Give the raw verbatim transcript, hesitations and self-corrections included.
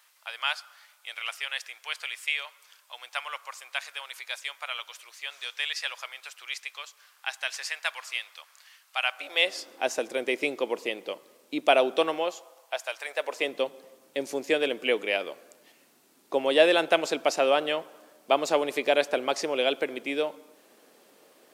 Además, y en relación a este impuesto, el I C I O, aumentamos los porcentajes de bonificación para la construcción de hoteles y alojamientos turísticos hasta el sesenta por ciento, para pymes hasta el treinta y cinco por ciento y para autónomos hasta el treinta por ciento en función del empleo creado. Como ya adelantamos el pasado año, vamos a bonificar hasta el máximo legal permitido